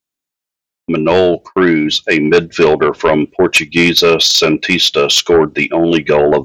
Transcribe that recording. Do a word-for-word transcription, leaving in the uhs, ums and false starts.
Manoel Cruz, a midfielder from Portuguesa Santista, scored the only goal of